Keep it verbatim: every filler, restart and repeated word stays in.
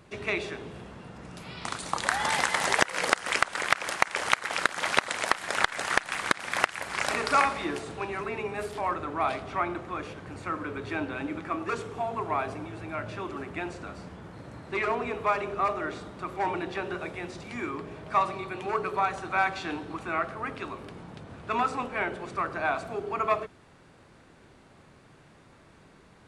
Education. And it's obvious when you're leaning this far to the right, trying to push a conservative agenda, and you become this polarizing using our children against us, that you're only inviting others to form an agenda against you, causing even more divisive action within our curriculum. The Muslim parents will start to ask, well, what about the